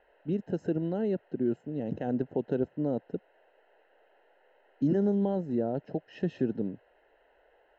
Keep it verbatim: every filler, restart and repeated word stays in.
bir tasarımlar yaptırıyorsun. Yani kendi fotoğrafını atıp. İnanılmaz ya. Çok şaşırdım.